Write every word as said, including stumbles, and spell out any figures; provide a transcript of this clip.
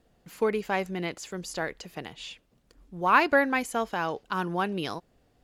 forty-five minutes from start to finish. Why burn myself out on one meal